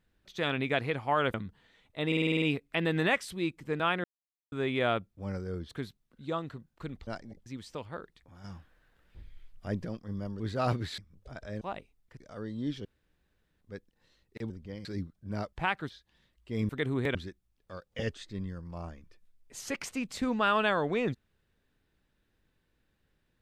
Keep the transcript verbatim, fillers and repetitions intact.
touchdown, and he got hit hard of him. And he and then the next week, the Niners, the uh, one of those because Young could, couldn't play because he was still hurt. Wow, I don't remember. It was obviously I, play. I mean, usually, but it was the game. Not Packers game. Forget who hit him. It are etched in your mind. sixty-two mile an hour winds.